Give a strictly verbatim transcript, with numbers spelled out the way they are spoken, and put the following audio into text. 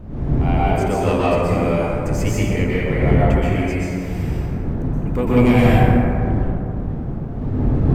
I'd still love to, to seek great opportunities. But we're gonna